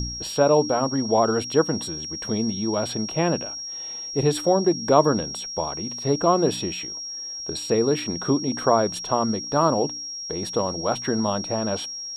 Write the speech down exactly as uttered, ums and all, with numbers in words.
settle boundary waters differences between the U S and Canada. It has formed a governance body to take on this issue. The Salish and Kootenai Tribes' Tom McDonald, based on western Montana's